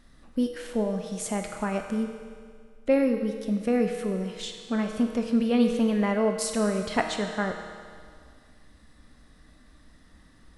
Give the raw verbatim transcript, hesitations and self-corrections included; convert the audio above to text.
Weak fool, he said quietly. Very weak and very foolish, when I think there can be anything in that old story to touch your heart.